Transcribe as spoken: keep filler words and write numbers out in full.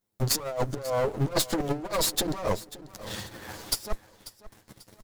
the western U S today.